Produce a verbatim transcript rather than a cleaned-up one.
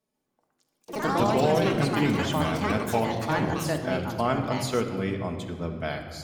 The boy and the Englishman had walked climbed uncertainly onto their backs.